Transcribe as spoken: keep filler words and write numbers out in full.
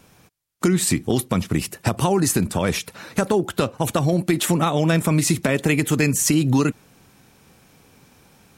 Grüß Sie, Ostbahn spricht. Herr Paul ist enttäuscht. Herr Doktor, auf der Homepage von A-Online vermisse ich Beiträge zu den Seegurken.